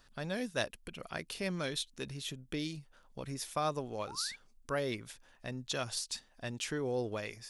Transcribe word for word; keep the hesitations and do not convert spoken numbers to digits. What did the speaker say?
I know that, but I care most that he should be what his father was, brave and just and true always.